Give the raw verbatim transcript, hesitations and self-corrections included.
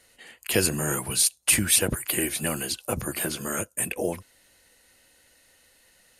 Kazimura was two separate caves known as Upper Kazimura and Old